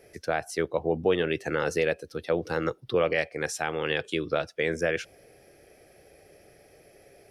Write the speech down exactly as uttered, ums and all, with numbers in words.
szituációk, ahol bonyolítaná az életet, hogyha utána utólag el kéne számolni a kiutalt pénzzel, és